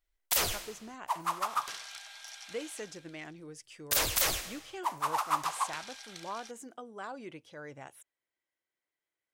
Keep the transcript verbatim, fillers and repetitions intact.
Pick up his mat and walk. They said to the man who was cured, "You can't work on the Sabbath. The law doesn't allow you to carry that."